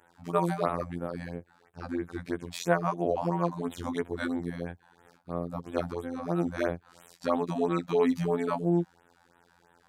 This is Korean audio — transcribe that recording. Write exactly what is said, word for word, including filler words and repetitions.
뭐라고 생각 안 합니다. 예. 다들 그렇게 좀 시작하고 하루만큼은 즐겁게 보내는 게 어, 나쁘지 않다고 생각하는데, 자, 아무튼 오늘 또 이태원이나 홍,